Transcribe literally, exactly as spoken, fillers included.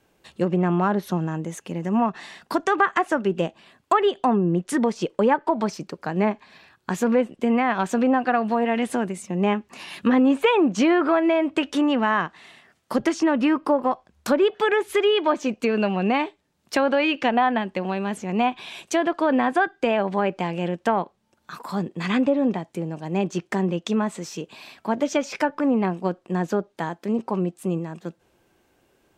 呼び名もあるそうなんですけれども、言葉遊びでオリオン、三つ星、親子星とかね、遊べてね、遊びながら覚えられそうですよね。まあにせんじゅうごねん的には今年の流行語トリプルスリー星っていうのもね、ちょうどいいかななんて思いますよね。ちょうどこうなぞって覚えてあげると、あ、こう並んでるんだっていうのがね実感できますし、こう私は四角になごなぞった後にこうみっつになぞって